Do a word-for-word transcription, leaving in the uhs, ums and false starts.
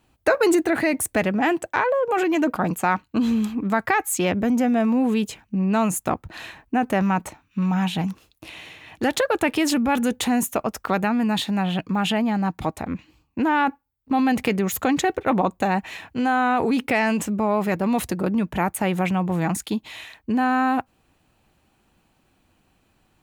To będzie trochę eksperyment, ale może nie do końca. Wakacje będziemy mówić non-stop na temat marzeń. Dlaczego tak jest, że bardzo często odkładamy nasze marzenia na potem? Na moment, kiedy już skończę robotę, na weekend, bo wiadomo, w tygodniu praca i ważne obowiązki, na